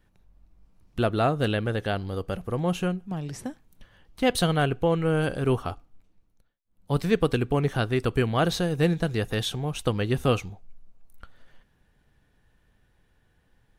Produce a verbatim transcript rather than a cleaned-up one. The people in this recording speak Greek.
Μπλα μπλα, δεν λέμε, δεν κάνουμε εδώ πέρα promotion. Μάλιστα. Και έψαχνα λοιπόν ρούχα. Οτιδήποτε λοιπόν είχα δει το οποίο μου άρεσε δεν ήταν διαθέσιμο στο μέγεθός μου.